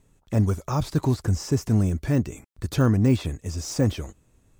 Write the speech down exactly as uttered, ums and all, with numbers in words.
And with obstacles consistently impending, determination is essential.